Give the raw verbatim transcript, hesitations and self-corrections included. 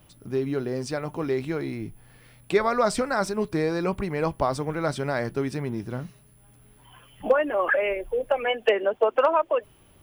de violencia en los colegios. Y ¿qué evaluación hacen ustedes de los primeros pasos con relación a esto, viceministra? Bueno, eh, justamente nosotros apoyamos